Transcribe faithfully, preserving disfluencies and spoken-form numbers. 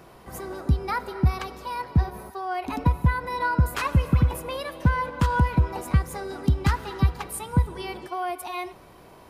Absolutely nothing that I can't afford, and I found that almost everything is made of cardboard, and there's absolutely nothing I can't sing with weird chords, and